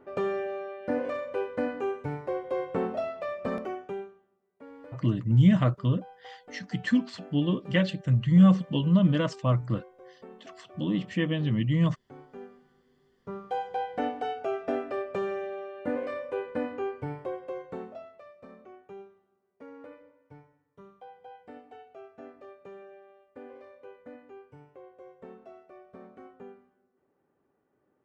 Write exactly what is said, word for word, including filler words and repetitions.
Haklı. Niye haklı? Çünkü Türk futbolu gerçekten dünya futbolundan biraz farklı. Türk futbolu hiçbir şeye benzemiyor. Dünya